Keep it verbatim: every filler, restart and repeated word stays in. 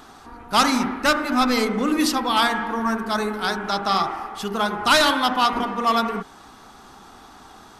কারী, তেমনি ভাবে এই মৌলভী সব আইন প্রণয়নকারী আইনদাতা। সুতরাং তাই আল্লাহ পাক রব্বুল আলামিন